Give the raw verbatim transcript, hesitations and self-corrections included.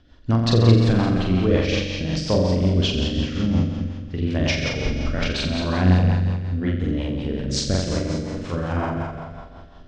Not till he'd phenomenally wished and installed the Englishman in his room did he venture to open the precious memorandum and read the name he had been speculating for an hour.